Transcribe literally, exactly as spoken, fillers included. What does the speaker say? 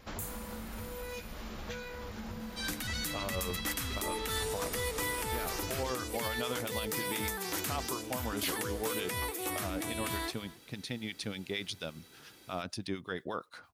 of, of climate. Yeah, or, or another headline could be top performers are rewarded uh, in order to continue to engage them uh, to do great work.